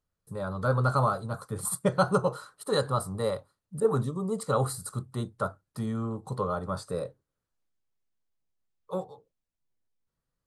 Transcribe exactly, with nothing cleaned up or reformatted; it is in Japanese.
ね、あの、誰も仲間いなくてですね、あの、一人やってますんで、全部自分で一からオフィス作っていったっていうことがありまして、お、